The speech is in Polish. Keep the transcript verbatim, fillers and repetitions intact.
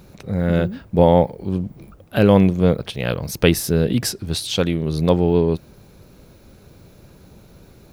mhm. bo Elon, znaczy nie Elon, SpaceX wystrzelił znowu